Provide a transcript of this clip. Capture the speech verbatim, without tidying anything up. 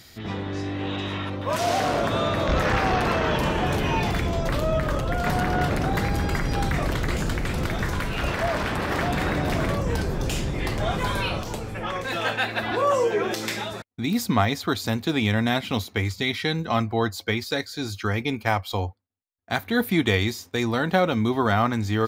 These mice were sent to the International Space Station on board SpaceX's Dragon capsule. After a few days, they learned how to move around in zero